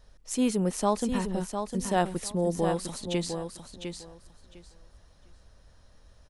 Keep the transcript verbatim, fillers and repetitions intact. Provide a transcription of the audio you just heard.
Season with salt and pepper and serve with small boiled sausages.